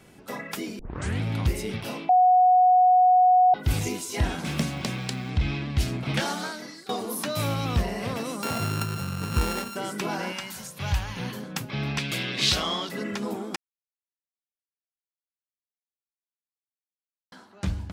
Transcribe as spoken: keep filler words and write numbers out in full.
Conti, Conti, musicien, comme un oiseau, l'histoire, change de nous.